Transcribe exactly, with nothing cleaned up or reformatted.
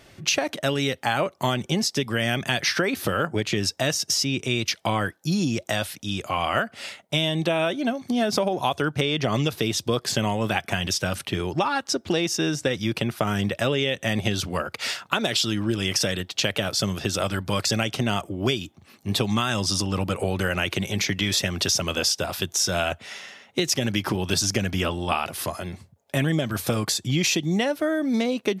Check Elliot out on Instagram at Schrefer, which is S C H R E F E R. And, uh, you know, he has a whole author page on the Facebooks and all of that kind of stuff, too. Lots of places that you can find Elliot and his work. I'm actually really excited to check out some of his other books, and I cannot wait until Miles is a little bit older and I can introduce him to some of this stuff. It's, uh, it's going to be cool. This is going to be a lot of fun. And remember, folks, you should never make a